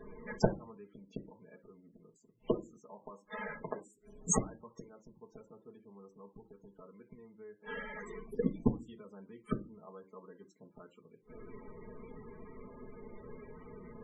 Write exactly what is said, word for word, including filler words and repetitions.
Jetzt kann man definitiv auch eine App irgendwie benutzen. Das ist auch was, das vereinfacht den ganzen Prozess natürlich, wenn man das Notebook jetzt nicht gerade mitnehmen will. Also muss jeder seinen Weg finden, aber ich glaube, da gibt es kein falsch oder richtig.